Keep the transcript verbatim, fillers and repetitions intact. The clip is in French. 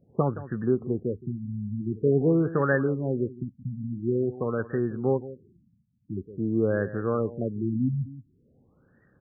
du public, les questions, les poseurs sur la ligne avec les sur le Facebook, et puis euh, toujours avec la ligne.